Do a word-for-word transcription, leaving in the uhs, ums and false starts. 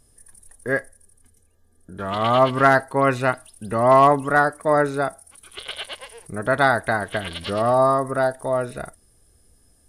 E, dobra koza, dobra koza. No to tak, tak, tak, dobra koza.